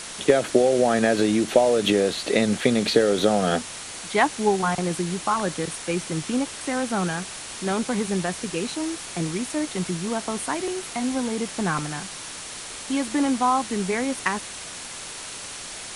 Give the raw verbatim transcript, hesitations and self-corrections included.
Jeff Woolwine as a ufologist in Phoenix, Arizona. Jeff Woolwine is a ufologist based in Phoenix, Arizona, known for his investigations and research into U F O sightings and related phenomena. He has been involved in various aspects